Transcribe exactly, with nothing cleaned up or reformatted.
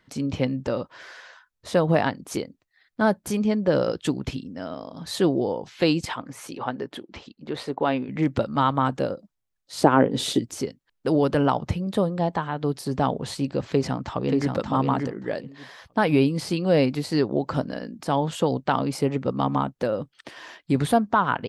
今天的社会案件。那今天的主题呢，是我非常喜欢的主题，就是关于日本妈妈的杀人事件。我的老听众应该大家都知道，我是一个非常讨厌日本妈妈的人。那原因是因为就是我可能遭受到一些日本妈妈的，也不算霸凌